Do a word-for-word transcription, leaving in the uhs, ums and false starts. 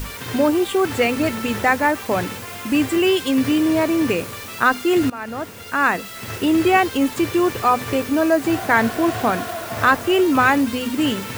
ᱢᱚᱦᱤᱥᱩᱨ ᱡᱮᱜᱮᱫ ᱵᱤᱨᱫᱟᱹᱜᱟᱲ ᱠᱷᱚᱱ ᱵᱤᱡᱽᱞᱤ ᱤᱧᱡᱤᱱᱤᱭᱟᱨᱤᱝ ᱨᱮ ᱟᱹᱠᱤᱞ ᱢᱟᱱᱚᱛ ᱟᱨ Indian institute of technology Kanpur ᱠᱷᱚᱱ ᱟᱹᱠᱤᱞ ᱢᱟᱹᱱ ᱰᱤᱜᱽᱨᱤᱭ